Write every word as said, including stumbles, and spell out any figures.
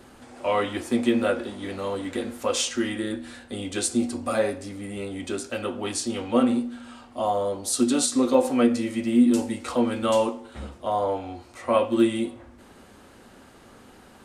Or you're thinking that, you know, you're getting frustrated and you just need to buy a D V D and you just end up wasting your money. Um, so just look out for my D V D. It'll be coming out um, probably